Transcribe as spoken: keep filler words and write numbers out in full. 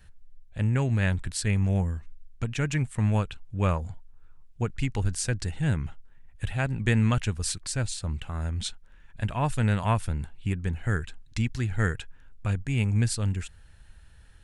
and no man could say more, but judging from what, well, what people had said to him, it hadn't been much of a success sometimes, and often and often he had been hurt, deeply hurt, by being misunderstood.